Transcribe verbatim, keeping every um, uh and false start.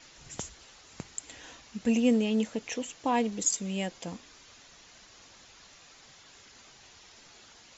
блин я не хочу спать без света